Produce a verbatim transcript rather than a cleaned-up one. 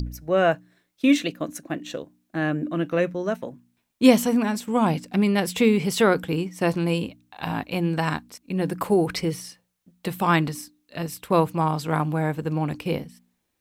were hugely consequential um, on a global level. Yes, I think that's right. I mean, that's true historically, certainly, uh, in that, you know, the court is defined as, as twelve miles around wherever the monarch is.